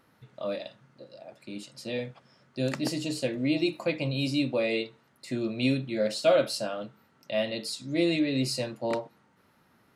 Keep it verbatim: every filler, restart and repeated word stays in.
Oh yeah, the applications there. This is just a really quick and easy way to mute your startup sound, and it's really really simple.